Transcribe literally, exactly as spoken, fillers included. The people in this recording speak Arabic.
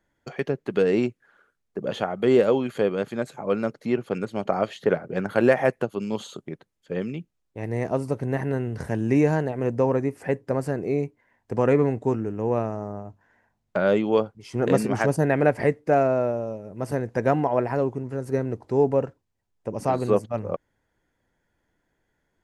حتت تبقى ايه، تبقى شعبية قوي، فيبقى في ناس حوالينا كتير فالناس ما تعرفش تلعب، يعني خليها حتة في النص كده، فاهمني؟ يعني قصدك ان احنا نخليها نعمل الدورة دي في حتة مثلا ايه، تبقى قريبة من كله، اللي هو ايوه. مش لان مثلا ما مش حد. مثلا نعملها في حتة مثلا التجمع ولا حاجة، ويكون في ناس جاية من اكتوبر، تبقى صعب بالنسبة بالظبط. لهم.